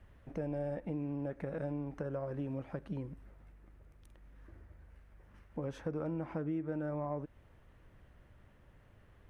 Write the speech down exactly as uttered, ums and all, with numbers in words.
إنك أنت العليم الحكيم. وأشهد أن حبيبنا وعظيم